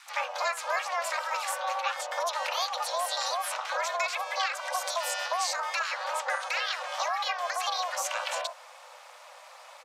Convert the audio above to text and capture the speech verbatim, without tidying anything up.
Возможно, совместно играть. Будем прыгать, веселиться, можем даже в пляс пуститься. Шалдаем, сболтаем и умеем быстрее пускать.